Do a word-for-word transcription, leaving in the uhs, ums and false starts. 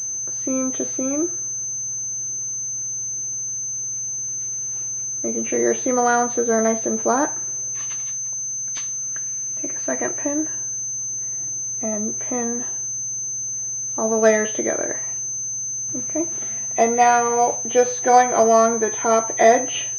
seam to seam. Making sure your seam allowances are nice and flat. Take a second pin and pin all the layers together. Okay, and now just going along the top edge